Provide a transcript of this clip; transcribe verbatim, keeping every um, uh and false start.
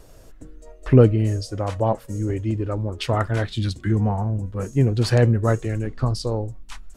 plugins that I bought from U A D that I want to try. I can actually just build my own, but you know, just having it right there in that console